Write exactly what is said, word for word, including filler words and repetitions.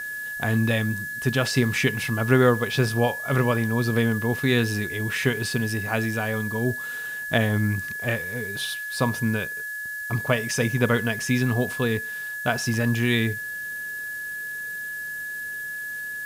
And um, to just see him shooting from everywhere, which is what everybody knows of Eamon Brophy, is he'll shoot as soon as he has his eye on goal. Um, it, it's something that I'm quite excited about next season. Hopefully that's his injury